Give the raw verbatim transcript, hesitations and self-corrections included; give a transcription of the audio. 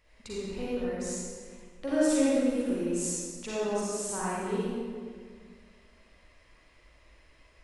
Do papers, illustrated weeklies, journals of society,